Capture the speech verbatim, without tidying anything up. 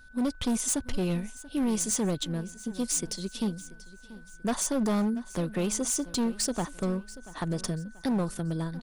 When it pleases a peer, he raises a regiment and gives it to the king. Thus have done their graces the Dukes of Athol, Hamilton, and Northumberland.